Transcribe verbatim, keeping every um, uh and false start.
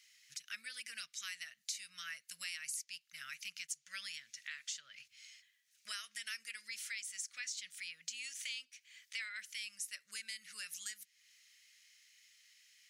I'm really going to apply that to my the way I speak now. I think it's brilliant, actually. Well, then I'm going to rephrase this question for you. Do you think there are things that women who have lived